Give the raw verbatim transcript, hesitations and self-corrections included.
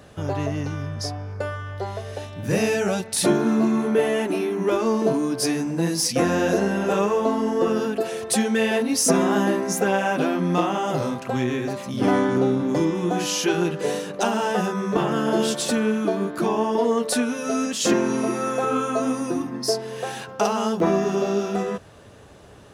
is. There are too many roads in this yellow wood, too many signs that are marked with you should. I am much too cold to choose. I would